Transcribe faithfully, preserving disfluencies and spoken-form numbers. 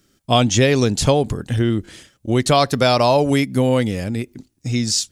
on Jalen Tolbert, who we talked about all week going in. He, he's